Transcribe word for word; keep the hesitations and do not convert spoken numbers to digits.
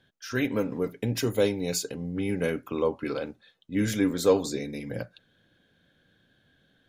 Treatment with intravenous immunoglobulin usually resolves the anemia.